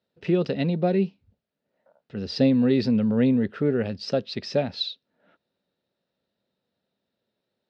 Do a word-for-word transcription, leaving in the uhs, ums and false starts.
appeal to anybody? For the same reason the Marine recruiter had such success.